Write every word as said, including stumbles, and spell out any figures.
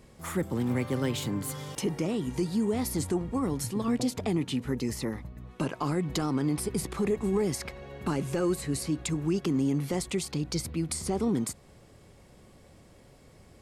crippling regulations. Today, the U S is the world's largest energy producer. But our dominance is put at risk by those who seek to weaken the investor-state dispute settlements